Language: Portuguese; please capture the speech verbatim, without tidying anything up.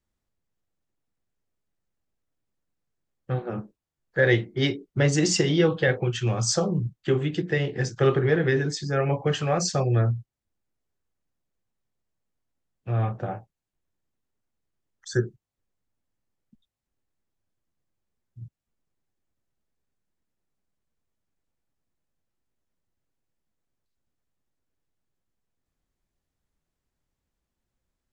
Aham. Peraí, e, mas esse aí é o que é a continuação? Que eu vi que tem, essa- pela primeira vez eles fizeram uma continuação, né? Ah, tá. Você-